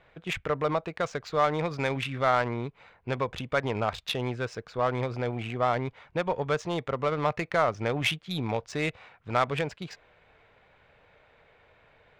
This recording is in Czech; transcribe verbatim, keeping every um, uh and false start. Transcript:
Totiž problematika sexuálního zneužívání nebo případně nařčení ze sexuálního zneužívání nebo obecně problematika zneužití moci v náboženských